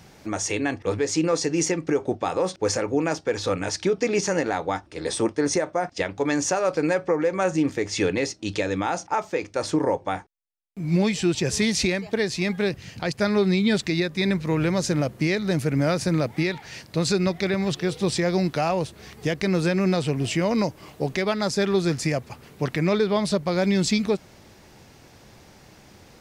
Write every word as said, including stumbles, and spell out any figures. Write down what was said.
almacenan. Los vecinos se dicen preocupados, pues algunas personas que utilizan el agua que les surte el Ciapa ya han comenzado a tener problemas de infecciones y que además afecta su ropa. Muy sucia, sí, siempre, siempre. Ahí están los niños que ya tienen problemas en la piel, de enfermedades en la piel. Entonces no queremos que esto se haga un caos, ya que nos den una solución o, o qué van a hacer los del Ciapa, porque no les vamos a pagar ni un cinco.